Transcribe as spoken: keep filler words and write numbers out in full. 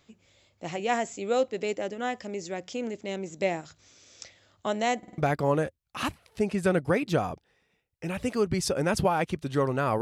V'haya hasirot bebeit Adonai kamizrakim lifnei hamizbeach. On that, back on it, I think he's done a great job, and I think it would be so. And that's why I keep the journal now.